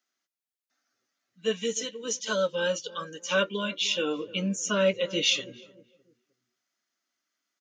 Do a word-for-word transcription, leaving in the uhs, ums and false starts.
The visit was televised on the tabloid show Inside Edition.